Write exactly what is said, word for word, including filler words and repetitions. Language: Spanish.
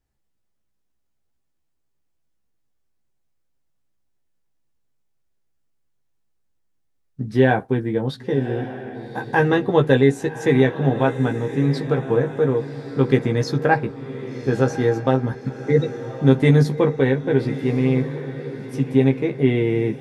Ya, pues digamos que el, a- Ant-Man como tal es- sería como Batman, no tiene un superpoder, pero lo que tiene es su traje. Entonces así es Batman. No tiene, no tiene un superpoder, pero sí tiene, sí tiene que, eh,